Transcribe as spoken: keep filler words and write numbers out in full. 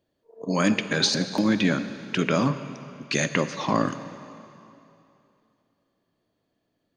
Went as a comedian to the Gate of Horn.